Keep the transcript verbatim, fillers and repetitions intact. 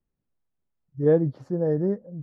Diğer ikisi neydi?